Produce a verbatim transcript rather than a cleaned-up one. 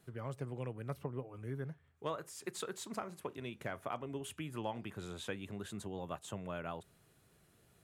To be honest, if we're going to win, that's probably what we need, isn't it? Well, it's it's it's sometimes it's what you need, Kev. I mean, we'll speed along because, as I said, you can listen to all of that somewhere else.